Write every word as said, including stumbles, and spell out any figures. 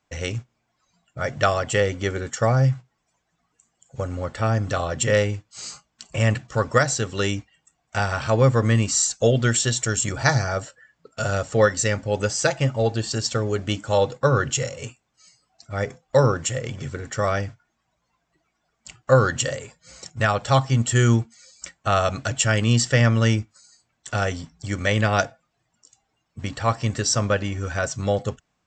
A. All right, dodge A, give it a try. One more time, dodge A. And progressively, uh, however many older sisters you have, uh, for example, the second older sister would be called urge A. All right, urge A, give it a try. Urge A. Now, talking to um, a Chinese family, uh, you may not be talking to somebody who has multiple